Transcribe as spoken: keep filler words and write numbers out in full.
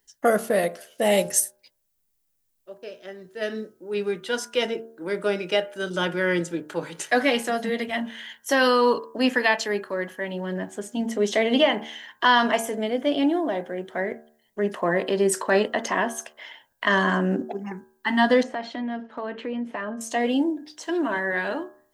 Perfect, thanks. Okay, and then we were just getting, we're going to get the librarian's report. Okay, so I'll do it again. So we forgot to record for anyone that's listening, so we started again. Um, I submitted the annual library part report. It is quite a task. Um, we have another session of poetry and sound starting tomorrow.